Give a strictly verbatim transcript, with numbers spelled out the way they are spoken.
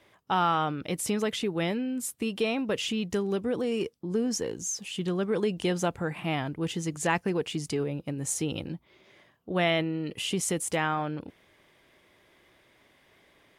Um, it seems like she wins the game, but she deliberately loses. She deliberately gives up her hand, which is exactly what she's doing in the scene when she sits down.